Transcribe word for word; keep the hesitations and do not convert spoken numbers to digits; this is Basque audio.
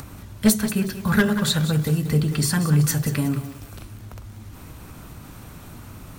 Ez dakit horrelako zerbait egiterik izango litzatekeen.